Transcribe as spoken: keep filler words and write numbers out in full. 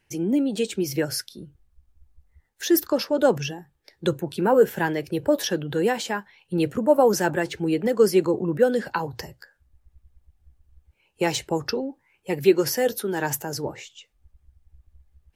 z innymi dziećmi z wioski. Wszystko szło dobrze, dopóki mały Franek nie podszedł do Jasia i nie próbował zabrać mu jednego z jego ulubionych autek. Jaś poczuł, jak w jego sercu narasta złość.